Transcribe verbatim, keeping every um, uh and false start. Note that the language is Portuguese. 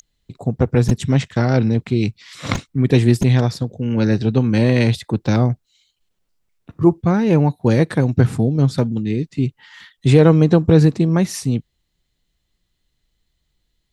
e compra presentes mais caros, né? Porque muitas vezes tem relação com um eletrodoméstico e tal. Pro pai é uma cueca, é um perfume, é um sabonete. Geralmente é um presente mais simples.